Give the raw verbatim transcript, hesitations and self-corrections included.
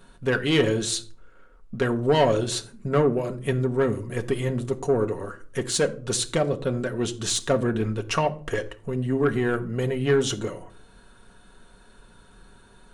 There is, there was no one in the room at the end of the corridor except the skeleton that was discovered in the chalk pit when you were here many years ago.